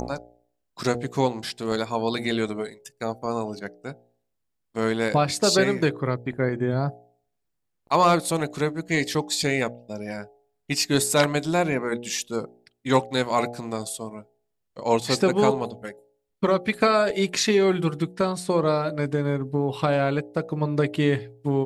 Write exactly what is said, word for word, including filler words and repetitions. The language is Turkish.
Hatta Kurapika olmuştu, böyle havalı geliyordu, böyle intikam falan alacaktı. Böyle Başta şey benim de Kurapika'ydı ya. ama abi sonra Kurapika'yı çok şey yaptılar ya. Hiç göstermediler ya, böyle düştü. Yorknev arkından sonra. Ortada İşte bu kalmadı pek. Kurapika ilk şeyi öldürdükten sonra ne denir, bu hayalet takımındaki bu